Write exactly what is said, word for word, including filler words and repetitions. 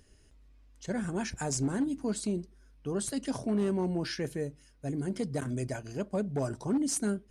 چرا همش از من میپرسین؟ درسته که خونه ما مشرفه، ولی من که دم به دقیقه پای بالکن نیستم.